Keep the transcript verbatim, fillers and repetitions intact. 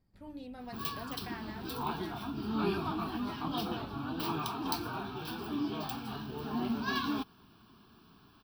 พรุ่งนี้มันวันหยุดราชการนะลูกนะ